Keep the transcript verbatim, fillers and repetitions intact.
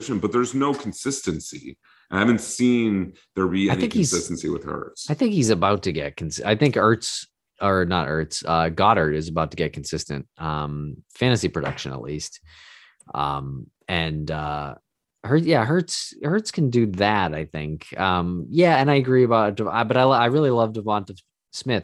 but there's no consistency. I haven't seen there be any consistency with Ertz. I think he's about to get. Cons- I think Ertz or not Ertz, uh, Goddard is about to get consistent um, fantasy production at least. Um, and uh, Hurts, yeah, Hurts, Hurts can do that. I think. Um, yeah, and I agree about, but I, I really love Devonta Smith.